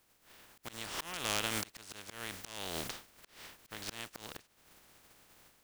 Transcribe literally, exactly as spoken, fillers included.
when you highlight them because they're very bold. For example, if